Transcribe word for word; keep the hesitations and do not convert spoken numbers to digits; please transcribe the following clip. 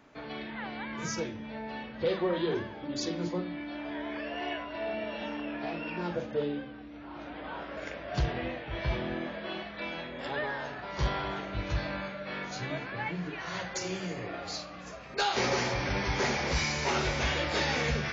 Let's see. Ben, where are you? Can you sing this one? Another thing. Ideas. No!